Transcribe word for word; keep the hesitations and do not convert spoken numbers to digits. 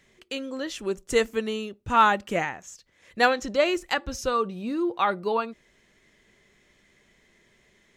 English with Tiffany podcast. Now, in today's episode, you are going